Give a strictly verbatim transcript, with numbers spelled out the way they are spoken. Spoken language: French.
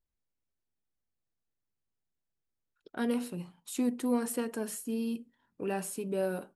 En effet, surtout en ces temps-ci où la cyber